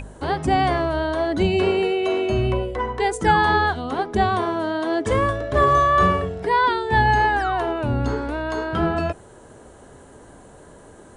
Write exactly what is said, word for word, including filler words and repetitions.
Tell me the star of dawn and light color.